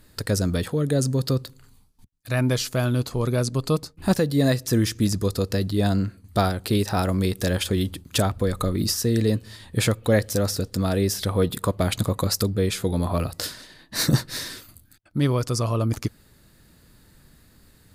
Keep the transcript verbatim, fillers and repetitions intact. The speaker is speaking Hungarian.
a kezembe egy horgászbotot. Rendes felnőtt horgászbotot? Hát egy ilyen egyszerű spicbotot, egy ilyen pár, két-három méterest, hogy így csápoljak a víz szélén, és akkor egyszer azt vettem már észre, hogy kapásnak akasztok be, és fogom a halat. Mi volt az a hal, amit ki...